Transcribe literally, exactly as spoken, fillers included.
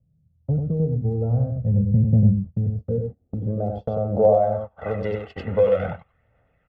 Autovolare est le cinquième fils du marchand Guerre Friedrich Vollard.